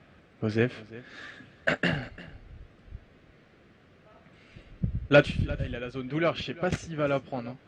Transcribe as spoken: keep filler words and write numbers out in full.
Joseph. Là, tu... là, il a la zone douleur, je sais pas s'il va la prendre. Hein.